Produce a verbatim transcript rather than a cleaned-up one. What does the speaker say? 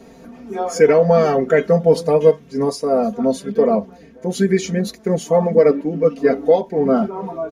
será uma, um cartão postal de nossa, do nosso litoral. Então são investimentos que transformam Guaratuba, que acoplam na,